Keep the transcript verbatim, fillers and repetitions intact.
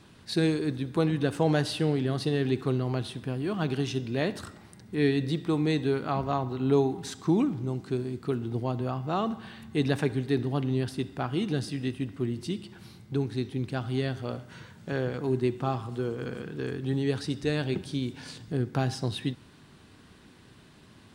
C'est, du point de vue de la formation, il est ancien élève de l'École normale supérieure, agrégé de lettres, et diplômé de Harvard Law School, donc euh, école de droit de Harvard, et de la faculté de droit de l'Université de Paris, de l'Institut d'études politiques. Donc c'est une carrière euh, euh, au départ de, de, d'universitaire et qui euh, passe ensuite